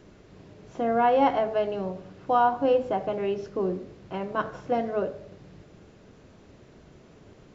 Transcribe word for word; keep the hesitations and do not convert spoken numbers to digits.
Seraya Avenue Hua Hui Secondary School and Manston Road